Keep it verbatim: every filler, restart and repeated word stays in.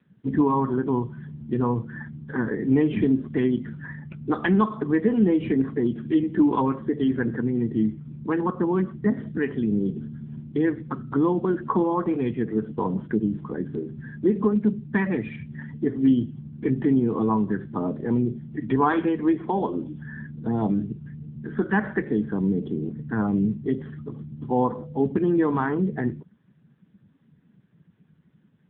into our little, you know, uh, nation state, and not within nation states, into our cities and communities, when what the world desperately needs is a global coordinated response to these crises. We're going to perish if we continue along this path. I mean, divided we fall. Um, so that's the case I'm making. Um, it's for opening your mind and